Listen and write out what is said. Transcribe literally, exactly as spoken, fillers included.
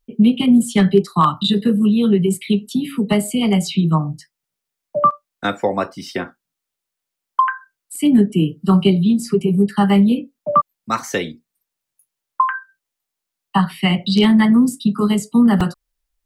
Mécanicien P trois. Je peux vous lire le descriptif ou passer à la suivante. Informaticien. C'est noté. Dans quelle ville souhaitez-vous travailler? Marseille. Parfait. J'ai une annonce qui correspond à votre